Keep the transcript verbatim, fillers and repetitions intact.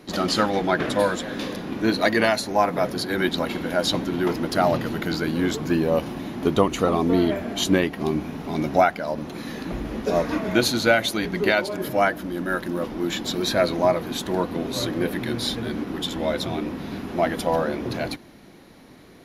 He's done several of my guitars. This, I get asked a lot about this image, like if it has something to do with Metallica, because they used the uh, the Don't Tread on Me snake on, on the Black Album. Uh, this is actually the Gadsden flag from the American Revolution, so this has a lot of historical significance, and, which is why it's on my guitar and tattoo.